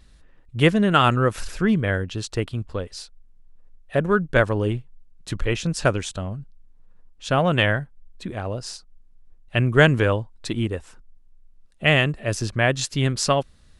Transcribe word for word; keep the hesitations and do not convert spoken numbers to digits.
given in honor of three marriages taking place: Edward Beverley to Patience Heatherstone, Challoner to Alice, and Grenville to Edith. And, as His Majesty himself